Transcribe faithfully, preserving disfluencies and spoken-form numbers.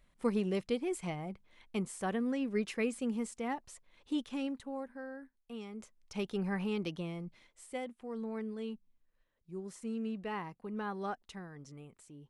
For he lifted his head, and suddenly retracing his steps, he came toward her, and, taking her hand again, said forlornly, "You'll see me back when my luck turns, Nancy."